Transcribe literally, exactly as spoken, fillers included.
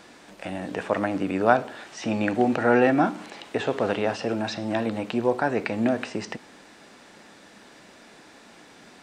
eh, de forma individual, sin ningún problema, eso podría ser una señal inequívoca de que no existe